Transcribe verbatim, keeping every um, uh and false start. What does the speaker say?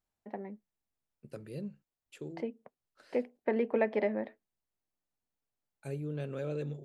También. También. Chu. Sí. ¿Qué película quieres ver? Hay una nueva de, Mo-